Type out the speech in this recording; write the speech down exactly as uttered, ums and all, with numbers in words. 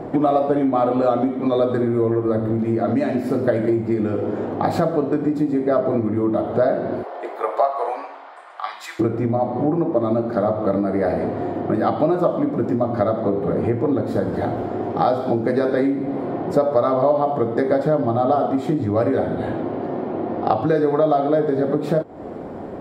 कुणाला तरी मारलं, आम्ही कुणाला तरी रिव्हॉल्वर दाखवली, आम्ही असं काही काही केलं, अशा पद्धतीचे जे काही आपण व्हिडिओ टाकताय ते कृपा करून आमची प्रतिमा पूर्णपणानं खराब करणारी आहे. म्हणजे आपणच आपली प्रतिमा खराब करतोय हे पण लक्षात घ्या. आज पंकजाताईचा पराभव हा प्रत्येकाच्या मनाला अतिशय जिव्हारी लागला आहे. आपल्या जेवढा लागला आहे त्याच्यापेक्षा